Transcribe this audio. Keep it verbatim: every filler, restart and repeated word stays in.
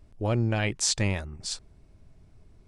One night stands.